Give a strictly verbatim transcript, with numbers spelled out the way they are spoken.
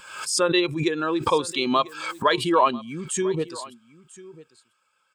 Sunday if we get an early post game up right here on YouTube. Hit the